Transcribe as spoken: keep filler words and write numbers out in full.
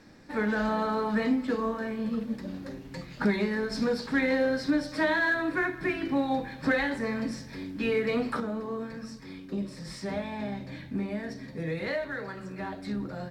For love and joy, Christmas, Christmas time for people, presents, getting close. It's a sad mess that everyone's got to uh